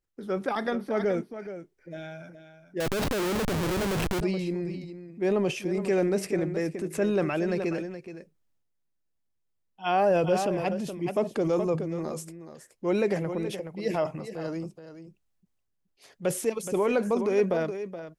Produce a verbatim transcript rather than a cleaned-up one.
مش فاهم في حاجه انفجرت. يا باشا بقول لك احنا بقينا مشهورين، بقينا مشهورين كده، الناس كانت بتتسلم علينا كده. اه يا باشا محدش بيفكر يلا بينا اصلا. بقول لك احنا كنا شبيحه واحنا صغيرين. بس بس بقول لك برضه ايه بقى،